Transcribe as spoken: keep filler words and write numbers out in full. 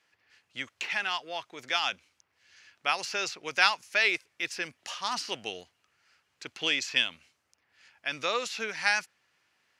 You cannot walk with God. The Bible says without faith, it's impossible to please Him. And those who have